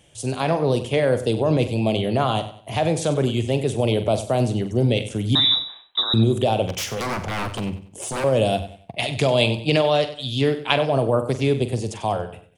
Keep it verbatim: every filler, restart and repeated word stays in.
And I don't really care if they were making money or not. Having somebody you think is one of your best friends and your roommate for years moved out of a trailer park in Florida going, you know what, you're I don't want to work with you because it's hard.